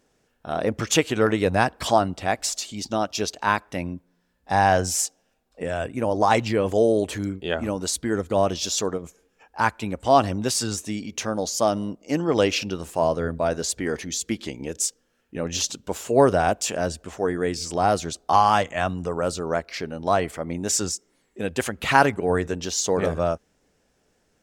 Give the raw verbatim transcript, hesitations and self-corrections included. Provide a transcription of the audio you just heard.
Uh, and particularly in that context, he's not just acting as, uh, you know, Elijah of old who, yeah. you know, the Spirit of God is just sort of acting upon him. This is the eternal Son in relation to the Father and by the Spirit who's speaking. It's, you know, just before that, as before he raises Lazarus, I am the resurrection and life. I mean, this is in a different category than just sort yeah. of a,